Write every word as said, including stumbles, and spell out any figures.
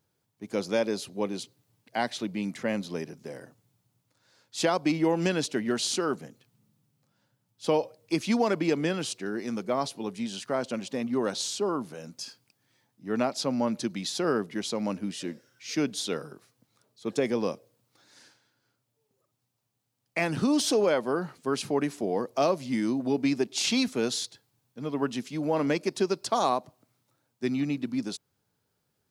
because that is what is actually being translated there. Shall be your minister, your servant. So if you want to be a minister in the gospel of Jesus Christ, understand you're a servant. You're not someone to be served. You're someone who should, should serve. So take a look. And whosoever, verse forty-four, of you will be the chiefest. In other words, if you want to make it to the top, then you need to be the